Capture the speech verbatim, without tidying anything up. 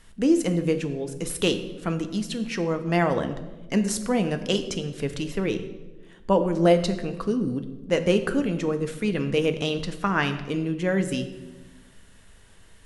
These individuals escaped from the eastern shore of Maryland in the spring of eighteen fifty-three, but were led to conclude that they could enjoy the freedom they had aimed to find in New Jersey.